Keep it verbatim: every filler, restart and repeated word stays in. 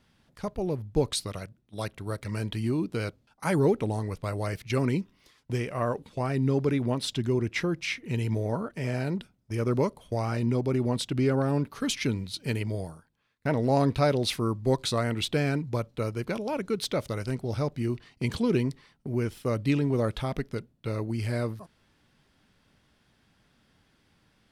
A couple of books that I'd like to recommend to you that I wrote along with my wife, Joni. They are Why Nobody Wants to Go to Church Anymore, and the other book, Why Nobody Wants to Be Around Christians Anymore. Kind of long titles for books, I understand, but uh, they've got a lot of good stuff that I think will help you, including with uh, dealing with our topic that uh, we have.